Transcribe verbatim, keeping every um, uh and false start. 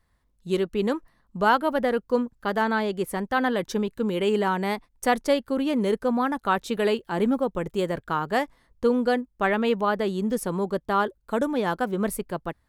இருப்பினும், பாகவதருக்கும் கதாநாயகி சந்தானலட்சுமிக்கும் இடையிலான சர்ச்சைக்குரிய நெருக்கமான காட்சிகளை அறிமுகப்படுத்தியதற்காக துங்கன் பழமைவாத இந்து சமூகத்தால் கடுமையாக விமர்சிக்கப்பட்டார்.